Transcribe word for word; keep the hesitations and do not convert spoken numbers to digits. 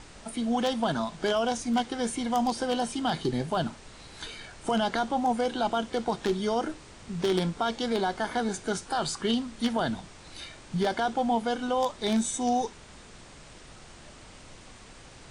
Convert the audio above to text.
figura y bueno, pero ahora sin más que decir vamos a ver las imágenes. Bueno, bueno acá podemos ver la parte posterior del empaque de la caja de este Starscream y bueno, y acá podemos verlo en su